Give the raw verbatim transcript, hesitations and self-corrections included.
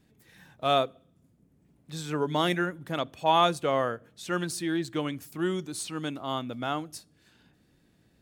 Uh, just as a reminder, we kind of paused our sermon series going through the Sermon on the Mount.